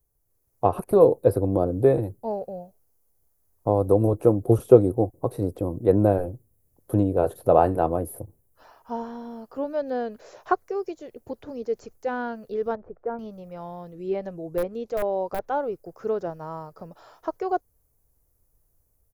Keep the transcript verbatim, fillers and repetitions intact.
아, 학교에서 근무하는데, 어, 어. 어, 너무 좀 보수적이고, 확실히 좀 옛날 분위기가 아직도 많이 남아있어. 아, 그러면은 학교 기준, 보통 이제 직장, 일반 직장인이면 위에는 뭐 매니저가 따로 있고 그러잖아. 그럼 학교